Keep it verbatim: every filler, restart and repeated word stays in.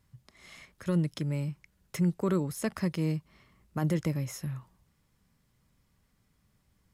그런 느낌에 등골을 오싹하게 만들 때가 있어요.